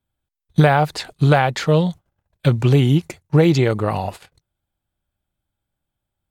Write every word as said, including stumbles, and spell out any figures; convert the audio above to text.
left lateral oblique radiograph.